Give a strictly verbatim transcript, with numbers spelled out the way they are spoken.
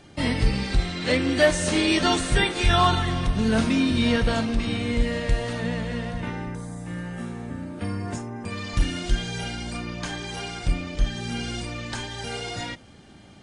Bendecido Señor, la mía también.